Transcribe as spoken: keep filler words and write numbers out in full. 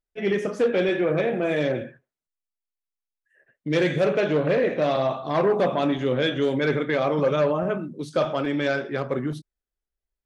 के लिए सबसे पहले जो है मैं मेरे घर का जो है एक आर ओ का पानी जो है, जो मेरे घर पे आर ओ लगा हुआ है, उसका पानी मैं यहाँ पर यूज